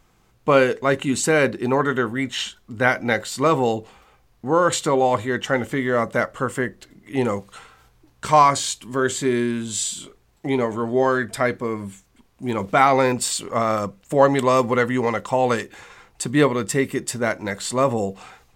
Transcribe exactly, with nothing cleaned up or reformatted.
But like you said, in order to reach that next level, we're still all here trying to figure out that perfect, you know, cost versus, you know, reward type of, you know, balance, uh, formula, whatever you want to call it, to be able to take it to that next level.